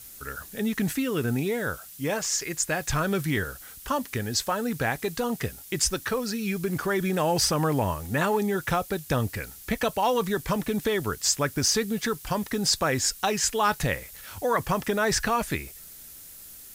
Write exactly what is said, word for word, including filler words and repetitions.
and you can feel it in the air. Yes, it's that time of year. Pumpkin is finally back at Dunkin'. It's the cozy you've been craving all summer long, now in your cup at Dunkin'. Pick up all of your pumpkin favorites, like the signature pumpkin spice iced latte or a pumpkin iced coffee.